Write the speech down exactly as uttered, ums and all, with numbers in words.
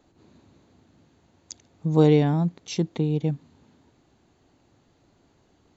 вариант четыре